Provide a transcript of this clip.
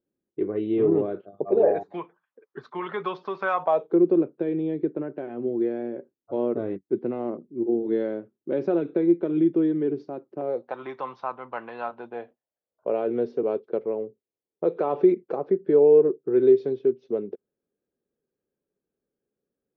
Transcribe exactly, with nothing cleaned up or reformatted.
कि भाई ये हुँ, हुआ था, और पता है वो स्कू स्कूल के दोस्तों से आप बात करो तो लगता ही नहीं है कितना टाइम हो गया है और लगता है। इतना वो हो गया है। ऐसा लगता है कि कल ही तो ये मेरे साथ था, कल ही तो हम साथ में पढ़ने जाते थे और आज मैं इससे बात कर रहा हूँ। और काफ़ी काफ़ी प्योर रिलेशनशिप्स बनते